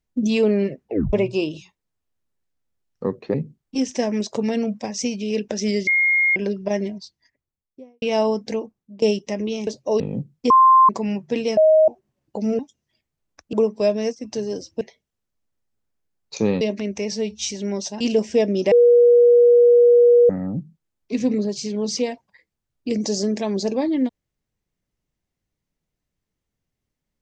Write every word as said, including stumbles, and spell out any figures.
y un breguet. Ok. Y estábamos como en un pasillo y el pasillo llevaba a los baños. Y había otro gay también. Pues, hoy sí. Como peleando como un grupo de amigas, entonces pues, sí. Obviamente soy chismosa y lo fui a mirar. Uh-huh. Y fuimos a chismosear. Y entonces entramos al baño, ¿no?